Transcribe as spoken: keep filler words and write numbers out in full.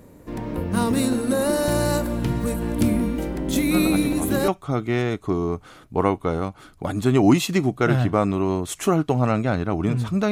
I'm in love with you, Jesus. 완벽하게 그 뭐랄까요? 완전히 오이시디 국가를 네. 기반으로 수출 활동하는 게 아니라 우리는 음. 상당히